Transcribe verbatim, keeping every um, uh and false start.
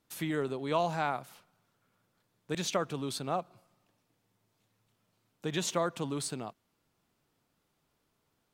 fear that we all have, they just start to loosen up. They just start to loosen up.